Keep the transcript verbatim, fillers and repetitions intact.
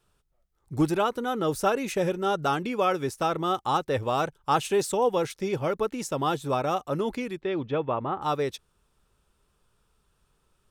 ગુજરાતના નવસારી શહેરના દાંડીવાડ વિસ્તારમાં આ તહેવાર આશરે સો વર્ષથી હળપતિ સમાજ દ્વારા અનોખી રીતે ઉજવવામાં આવે છે.